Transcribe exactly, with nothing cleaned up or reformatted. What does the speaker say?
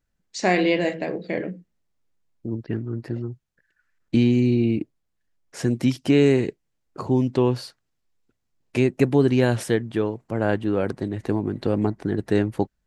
salir de este agujero. Entiendo, entiendo. ¿Y sentís que juntos, qué, qué podría hacer yo para ayudarte en este momento a mantenerte enfocado?